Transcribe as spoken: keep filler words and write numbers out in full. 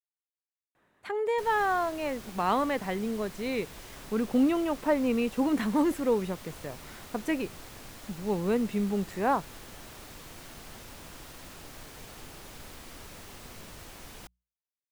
상대방의 마음에 달린 거지 우리 공육육팔 님이 조금 당황스러우셨겠어요. 갑자기 뭐 웬 빈봉투야?